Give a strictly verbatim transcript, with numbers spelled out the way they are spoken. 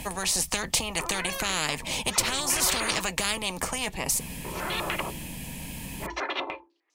verses thirteen to thirty-five. It tells the story of a guy named Cleopas.